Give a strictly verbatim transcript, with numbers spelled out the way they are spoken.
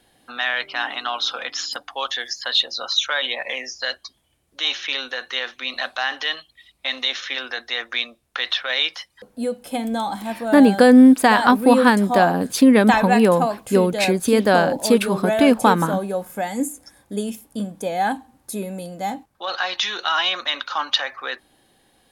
America and also its supporters such as Australia is that they feel that they have been abandoned and they feel that they have been betrayed. 那你跟在阿富汗的亲人朋友有直接的接触和对话吗？ Well, I do. I am in contact with